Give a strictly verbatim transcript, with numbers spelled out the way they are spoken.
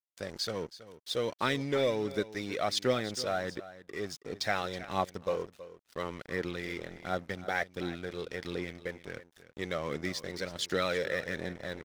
thing. So, so I know that the Australian side is Italian off the boat from Italy, and I've been back to Little Italy and been to, you know, these things in Australia, and and, and